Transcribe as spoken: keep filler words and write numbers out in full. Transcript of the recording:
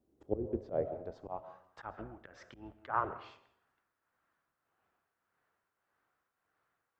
Freund bezeichnen. Das war tabu, das ging gar nicht.